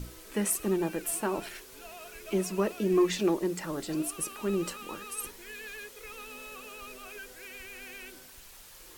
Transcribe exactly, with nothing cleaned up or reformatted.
This in and of itself is what emotional intelligence is pointing towards.